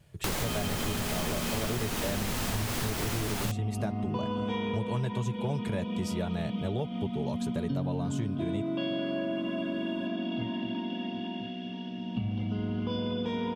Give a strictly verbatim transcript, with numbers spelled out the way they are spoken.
yksi keväinen suuntaan olla, olla yrittäjä, niin niitä yrityksiä mistään tulee. Mutta on ne tosi konkreettisia ne, ne lopputulokset, eli tavallaan syntyy niitä